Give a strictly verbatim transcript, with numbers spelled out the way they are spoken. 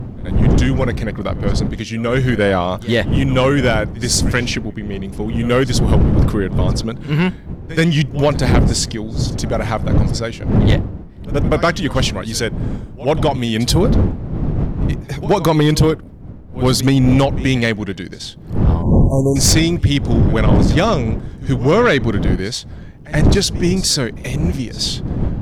and you do want to connect with that person because you know who they are. Yeah. You know that this friendship will be meaningful. You know this will help you with career advancement. Mm-hmm. Then you want to have the skills to be able to have that conversation. Yeah. But, but back to your question, right? You said, what got me into it? it what got me into it was me not being able to do this. And then seeing people when I was young who were able to do this and just being so envious